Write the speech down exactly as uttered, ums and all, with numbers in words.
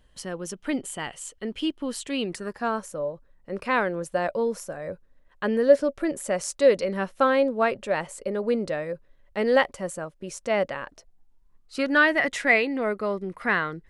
was a princess, and people streamed to the castle, and Karen was there also, and the little princess stood in her fine white dress in a window, and let herself be stared at. She had neither a train nor a golden crown,